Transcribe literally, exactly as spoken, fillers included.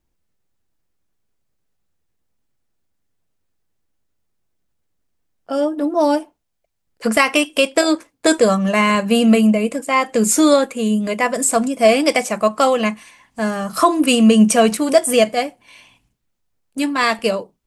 Ừ, đúng rồi. Thực ra cái cái tư tư tưởng là vì mình đấy, thực ra từ xưa thì người ta vẫn sống như thế, người ta chả có câu là ờ, không vì mình trời chu đất diệt đấy. Nhưng mà kiểu